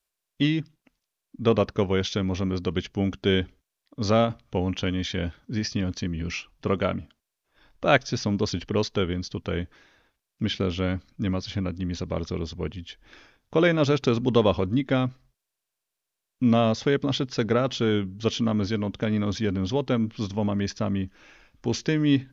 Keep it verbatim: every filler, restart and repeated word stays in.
I dodatkowo jeszcze możemy zdobyć punkty za połączenie się z istniejącymi już drogami. Te akcje są dosyć proste, więc tutaj myślę, że nie ma co się nad nimi za bardzo rozwodzić. Kolejna rzecz to jest budowa chodnika. Na swojej planszetce graczy zaczynamy z jedną tkaniną z jednym złotem, z dwoma miejscami pustymi.